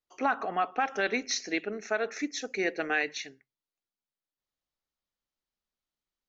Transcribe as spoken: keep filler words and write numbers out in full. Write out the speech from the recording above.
Plak om aparte rydstripen foar it fytsferkear te meitsjen.